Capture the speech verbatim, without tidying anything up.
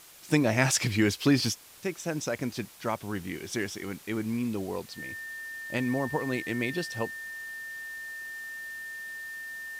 thing I ask of you is please just take ten seconds to drop a review. Seriously, it would, it would mean the world to me. And more importantly, it may just help